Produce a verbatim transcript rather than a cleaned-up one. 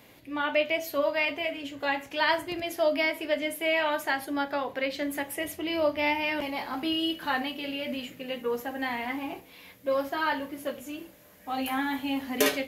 माँ बेटे सो गए थे। दिशु का आज क्लास भी मिस हो गया इसी वजह से, और सासू माँ का ऑपरेशन सक्सेसफुली हो गया है। मैंने अभी खाने के लिए दिशु के लिए डोसा बनाया है, डोसा, आलू की सब्जी, और यहाँ है हरी चटनी।